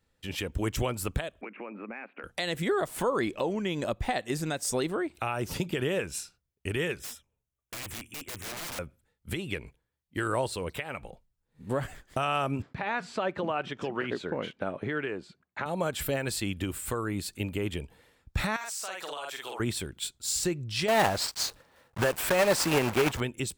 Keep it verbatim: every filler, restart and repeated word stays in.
Which one's the pet? Which one's the master? And if you're a furry owning a pet, isn't that slavery? I think it is. It is. If, you, if you're a vegan, you're also a cannibal. Right. Um, Past psychological research. Now, here it is. How much fantasy do furries engage in? Past psychological research suggests that fantasy engagement is